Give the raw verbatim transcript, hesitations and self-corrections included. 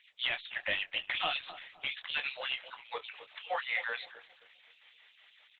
yesterday because he's been away for more than four years.